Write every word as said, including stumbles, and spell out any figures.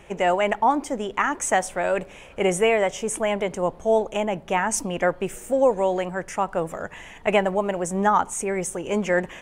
Though, and onto the access road. It is there that she slammed into a pole and a gas meter before rolling her truck over. Again, the woman was not seriously injured.